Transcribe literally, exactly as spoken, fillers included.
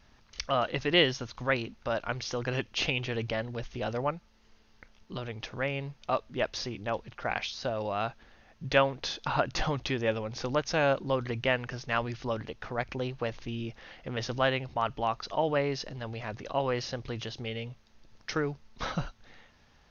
Uh, if it is, that's great, but I'm still going to change it again with the other one. Loading terrain. Oh, yep, see, no, it crashed. So uh, don't uh, don't do the other one. So let's uh, load it again, because now we've loaded it correctly with the invasive lighting, mod blocks always, and then we have the always simply just meaning true.